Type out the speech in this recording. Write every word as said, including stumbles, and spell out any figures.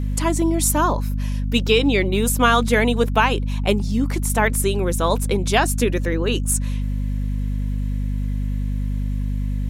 yourself. Begin your new smile journey with Byte, and you could start seeing results in just two to three weeks.